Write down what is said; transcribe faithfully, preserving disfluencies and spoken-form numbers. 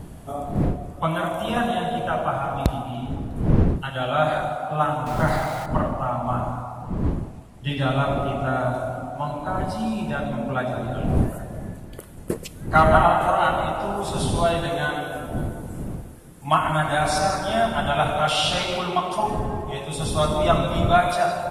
Pengertian yang kita pahami ini adalah langkah pertama di dalam kita mengkaji dan mempelajari Al-Quran. Karena Al-Quran itu sesuai dengan makna dasarnya adalah asyai'ul maqru, yaitu sesuatu yang dibaca.